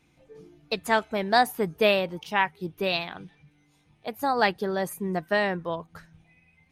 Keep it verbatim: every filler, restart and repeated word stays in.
It took me most of the day to track you down. It's not like you listened to the phone book.